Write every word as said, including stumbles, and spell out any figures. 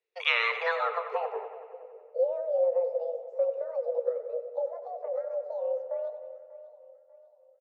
Add your local paper. Yale University's psychology department is looking for volunteers for an